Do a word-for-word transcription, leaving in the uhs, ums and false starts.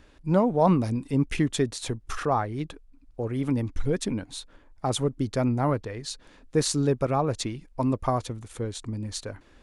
No one then imputed to pride or even impertinence, as would be done nowadays, this liberality on the part of the First Minister.